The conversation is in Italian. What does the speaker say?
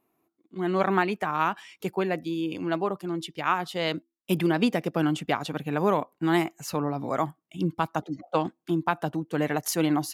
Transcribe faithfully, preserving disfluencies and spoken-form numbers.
una normalità che è quella di un lavoro che non ci piace e di una vita che poi non ci piace, perché il lavoro non è solo lavoro, impatta tutto, impatta tutto, le relazioni, il nostro